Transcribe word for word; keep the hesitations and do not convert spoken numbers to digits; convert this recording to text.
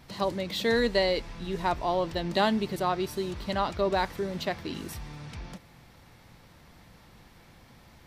Help make sure that you have all of them done, because obviously you cannot go back through and check these.